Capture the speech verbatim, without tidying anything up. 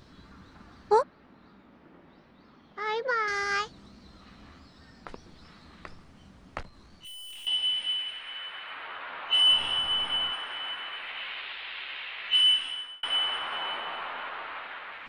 あ、バイバイ。